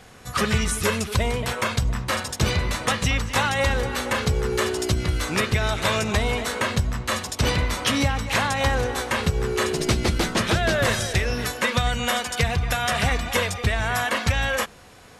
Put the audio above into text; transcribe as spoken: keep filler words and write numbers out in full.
खुली जुल्फें बजी पायल, निगाहों ने किया घायल। दिल दीवाना कहता है कि प्यार कर।